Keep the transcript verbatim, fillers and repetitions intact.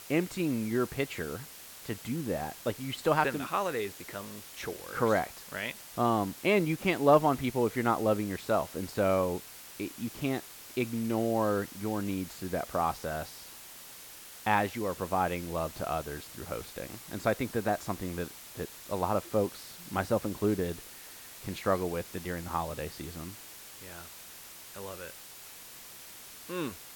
emptying your pitcher to do that, like you still have then to. Then the holidays become chores. Correct. Right. Um, and you can't love on people if you're not loving yourself, and so it, you can't ignore your needs through that process as you are providing love to others through hosting. And so I think that that's something that, that a lot of folks, myself included, can struggle with during the holiday season. Yeah, I love it. Hmm.